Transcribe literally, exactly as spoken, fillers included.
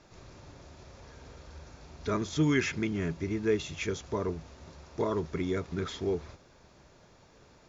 Танцуешь меня, передай сейчас пару, пару приятных слов.